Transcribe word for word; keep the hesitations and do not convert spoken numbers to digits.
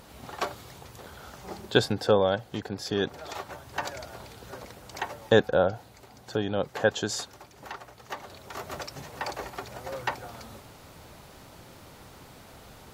just until uh, you can see it, it uh, until you know it catches.